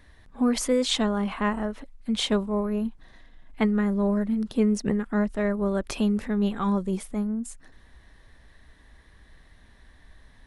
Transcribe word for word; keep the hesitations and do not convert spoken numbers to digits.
Horses shall I have, and chivalry, and my lord and kinsman Arthur will obtain for me all these things.